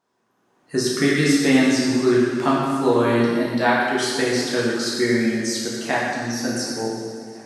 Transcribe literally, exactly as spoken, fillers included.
His previous bands included Punk Floyd and Doctor Spacetoad Experience with Captain Sensible.